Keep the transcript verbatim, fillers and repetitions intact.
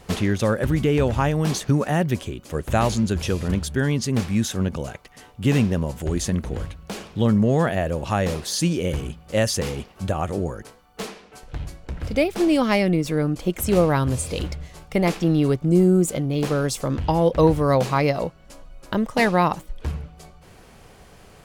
Volunteers are everyday Ohioans who advocate for thousands of children experiencing abuse or neglect, giving them a voice in court. Learn more at ohio c a s a dot org. Today from the Ohio Newsroom takes you around the state, connecting you with news and neighbors from all over Ohio. I'm Claire Roth.